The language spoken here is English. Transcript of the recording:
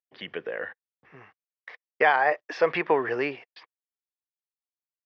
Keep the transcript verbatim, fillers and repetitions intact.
keep it there. Yeah, I, some people really